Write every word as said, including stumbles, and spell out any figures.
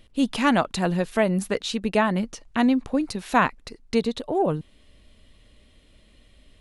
He cannot tell her friends that she began it, and in point of fact did it all.